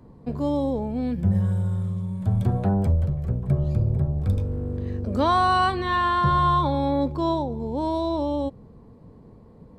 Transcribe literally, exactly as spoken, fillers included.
Go now, go now, go.